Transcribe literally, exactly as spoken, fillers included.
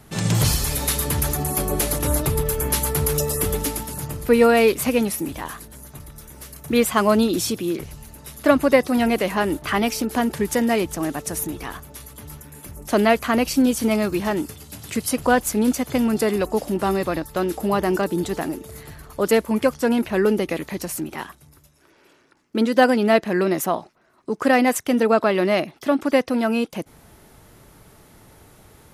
브이오에이 세계뉴스입니다. 미 상원이 이십이일 트럼프 대통령에 대한 단핵 심판 둘째 날 일정을 마쳤습니다. 전날 단핵 심리 진행을 위한 규칙과 증인 채택 문제를 놓고 공방을 벌였던 공화당과 민주당은 어제 본격적인 변론 대결을 펼쳤습니다. 민주당은 이날 변론에서 우크라이나 스캔들과 관련해 트럼프 대통령이 대...